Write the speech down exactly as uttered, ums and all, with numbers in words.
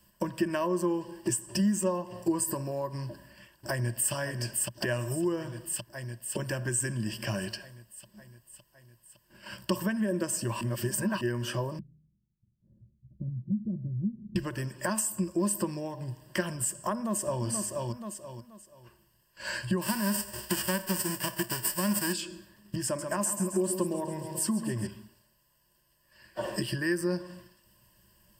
Und genauso ist dieser Ostermorgen eine Zeit der Ruhe und der Besinnlichkeit. Doch wenn wir in das Johannesevangelium schauen, über den ersten Ostermorgen ganz anders aus. Johannes beschreibt das in Kapitel zwanzig, wie es am ersten Ostermorgen zuging. Ich lese